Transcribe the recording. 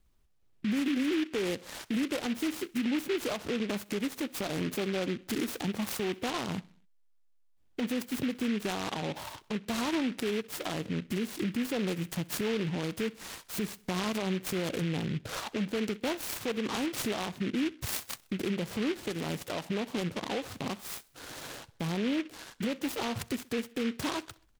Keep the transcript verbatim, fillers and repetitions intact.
Die Liebe, Liebe an sich, die muss nicht auf irgendwas gerichtet sein, sondern die ist einfach so da. Und so ist es mit dem Ja auch. Und darum geht es eigentlich in dieser Meditation heute, sich daran zu erinnern. Und wenn du das vor dem Einschlafen übst, und in der Früh vielleicht auch noch, wenn du aufwachst, dann wird es auch dich durch den Tag